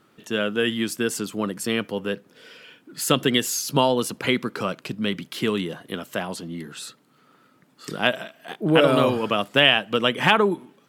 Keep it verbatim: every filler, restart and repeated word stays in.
Uh, they use this as one example that something as small as a paper cut could maybe kill you in a thousand years. So I, I, well, I don't know about that, but like, how do